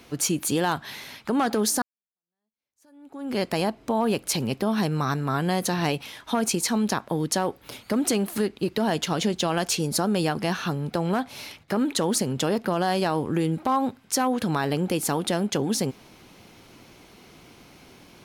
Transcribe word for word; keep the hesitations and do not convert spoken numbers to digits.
廁紙啦。咁啊到三新冠嘅第一波疫情亦都係慢慢咧就係開始侵襲澳洲，咁政府亦都係採取咗啦前所未有嘅行動啦，咁組成咗一個咧由聯邦、州同埋領地首長組成